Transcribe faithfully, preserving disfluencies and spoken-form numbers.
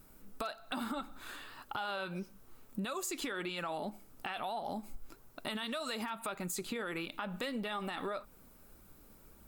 But um, no security at all, at all. And I know they have fucking security. I've been down that road.